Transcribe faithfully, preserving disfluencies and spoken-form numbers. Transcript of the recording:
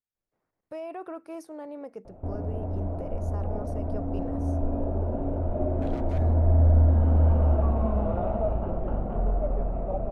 pero creo que es un anime que te puede interesar, no sé qué opinas.